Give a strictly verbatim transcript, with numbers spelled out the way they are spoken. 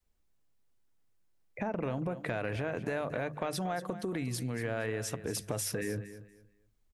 Caramba, cara, já é, é quase um ecoturismo já esse, esse passeio.